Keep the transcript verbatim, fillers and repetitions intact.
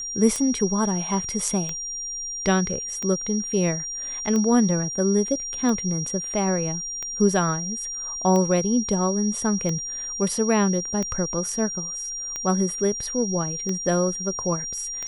Listen to what I have to say." Dantes looked in fear and wonder at the livid countenance of Faria, whose eyes, already dull and sunken, were surrounded by purple circles, while his lips were white as those of a corpse,